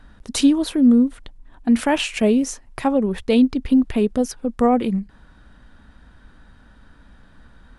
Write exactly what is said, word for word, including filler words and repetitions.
The tea was removed, and fresh trays, covered with dainty pink papers, were brought in.